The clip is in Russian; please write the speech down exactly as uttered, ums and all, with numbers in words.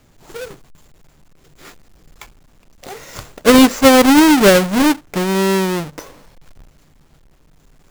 Эйфория ютуб.